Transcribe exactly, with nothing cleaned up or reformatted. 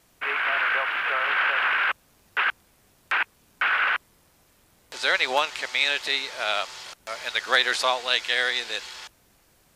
Is there any one community uh, in the greater Salt Lake area that